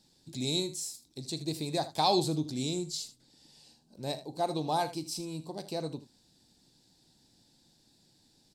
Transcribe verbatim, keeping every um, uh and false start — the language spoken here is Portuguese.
clientes, ele tinha que defender a causa do cliente, né? O cara do marketing, como é que era do